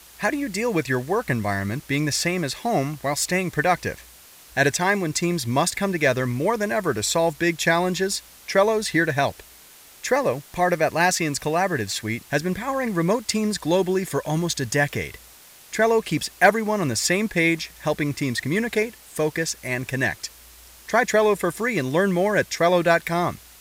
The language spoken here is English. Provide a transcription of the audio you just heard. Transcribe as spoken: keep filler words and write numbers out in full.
How do you deal with your work environment being the same as home while staying productive? At a time when teams must come together more than ever to solve big challenges, Trello's here to help. Trello, part of Atlassian's collaborative suite, has been powering remote teams globally for almost a decade. Trello keeps everyone on the same page, helping teams communicate, focus, and connect. Try Trello for free and learn more at Trello dot com.